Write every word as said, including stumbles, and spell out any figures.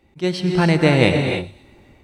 심판에 대해